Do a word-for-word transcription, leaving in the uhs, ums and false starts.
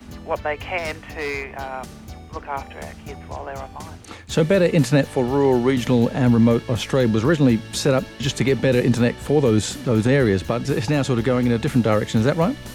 what they can to um, look after our kids while they're online. So Better Internet for Rural, Regional and Remote Australia was originally set up just to get better internet for those those areas, but it's now sort of going in a different direction. Is that right?